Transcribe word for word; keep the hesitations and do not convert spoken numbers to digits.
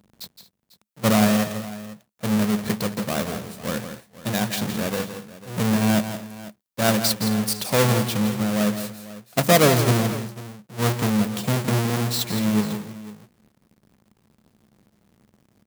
but I had never picked up the Bible before and actually read it. And that, that experience totally changed my life. I thought I was going to work in the camping ministry,